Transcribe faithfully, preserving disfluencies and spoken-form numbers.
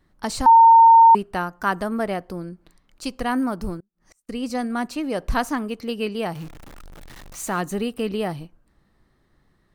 अशा कविता, कादंबऱ्यातून, चित्रांमधून स्त्री जन्माची व्यथा सांगितली गेली आहे, साजरी केली आहे.